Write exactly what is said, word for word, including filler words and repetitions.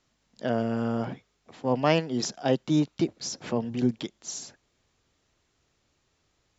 uh for mine is I T tips from Bill-Gates